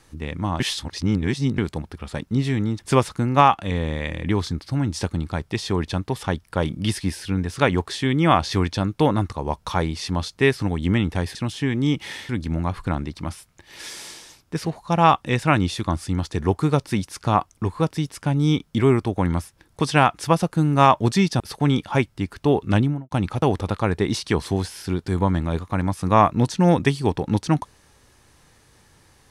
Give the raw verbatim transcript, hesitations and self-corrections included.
で、まあ、よし、そのにんのよにんいると思ってください。にじゅうににち、翼くんが、えー、両親と共に自宅に帰って、しおりちゃんと再会、ギスギスするんですが、翌週にはしおりちゃんとなんとか和解しまして、その後、夢に対するの週に疑問が膨らんでいきます。で、そこから、えー、さらにいっしゅうかん進みまして、ろくがついつか、ろくがついつかにいろいろと起こります。こちら、翼くんがおじいちゃんそこに入っていくと何者かに肩を叩かれて意識を喪失するという場面が描かれますが、後の出来事、後の